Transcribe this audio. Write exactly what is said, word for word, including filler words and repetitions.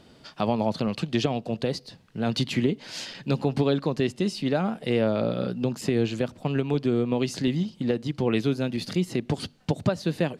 Avant de rentrer dans le truc, déjà on conteste l'intitulé. Donc on pourrait le contester celui-là. Et euh, donc c'est, je vais reprendre le mot de Maurice Lévy. Il a dit pour les autres industries, c'est pour pour pas se faire